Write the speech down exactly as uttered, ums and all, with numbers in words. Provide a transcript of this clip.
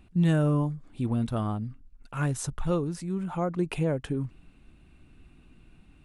"No," he went on, "I suppose you'd hardly care to."